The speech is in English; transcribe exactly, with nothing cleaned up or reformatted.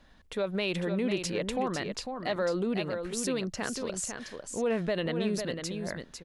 To have made her, have nudity, made her a nudity a torment, ever eluding and pursuing Tantalus, would have been an amusement, been an to, amusement her. to